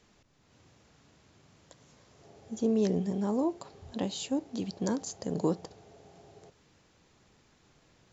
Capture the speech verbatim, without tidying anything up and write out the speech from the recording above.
земельный налог расчет девятнадцатый год